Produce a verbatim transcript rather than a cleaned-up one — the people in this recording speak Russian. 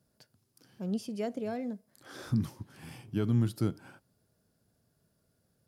Они сидят реально. Ну, я думаю, что